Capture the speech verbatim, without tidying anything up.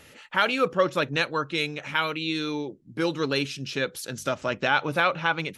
How do you approach like networking? How do you build relationships and stuff like that without having it